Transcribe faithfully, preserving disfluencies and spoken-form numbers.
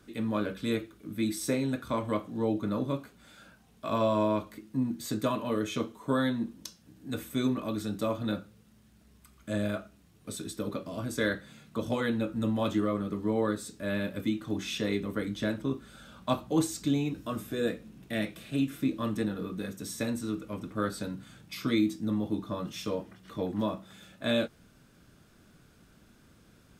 in Mála Cliac hí saoil na cathrach róganóthach ach sa don ára seo chuireann na fuaim agus an dachanna uh, is dócha áthas ar go háir na, na moduró nó the roars uh, a bhí có séimh nó very gentle ach os glín an fi uh, céad fi an duine the, the senses of the, of the person tríd na mothúcán seo chomh maith. Uh,